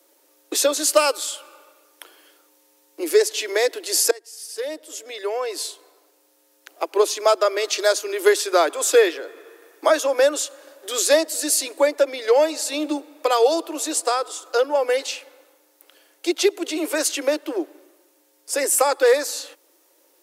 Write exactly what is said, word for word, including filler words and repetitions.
os seus estados. Investimento de setecentos milhões aproximadamente nessa universidade, ou seja, mais ou menos duzentos e cinquenta milhões indo para outros estados anualmente. Que tipo de investimento sensato é esse?